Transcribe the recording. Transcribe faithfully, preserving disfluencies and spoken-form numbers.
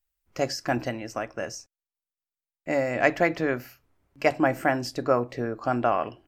Text continues like this. Uh, I tried to f- get my friends to go to Sköndal